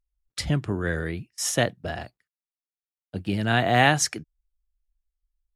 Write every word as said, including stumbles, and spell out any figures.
temporary setback. Again, I ask,